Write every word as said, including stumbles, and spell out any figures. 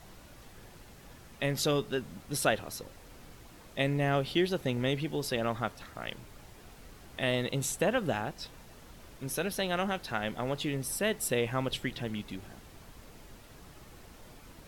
And so the the side hustle. And now here's the thing. Many people say I don't have time. And instead of that, instead of saying I don't have time, I want you to instead say how much free time you do have.